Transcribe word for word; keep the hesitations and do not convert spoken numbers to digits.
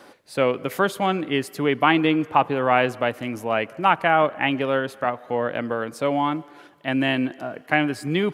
So the first one is two-way binding, popularized by things like Knockout, Angular, Sprout Core, Ember, and so on. And then uh, kind of this new